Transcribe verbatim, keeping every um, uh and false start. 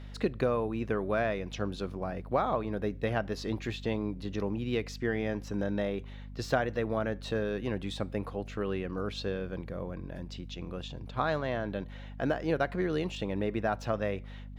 This could go either way in terms of like, wow, you know, they, they had this interesting digital media experience and then they decided they wanted to, you know, do something culturally immersive and go and, and teach English in Thailand. And, and that, you know, that could be really interesting. And maybe that's how they